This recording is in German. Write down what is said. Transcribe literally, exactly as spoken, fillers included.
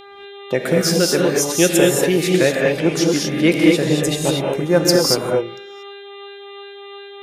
Der Künstler demonstriert seine Fähigkeit, ein Glücksspiel in jeglicher Hinsicht manipulieren zu können.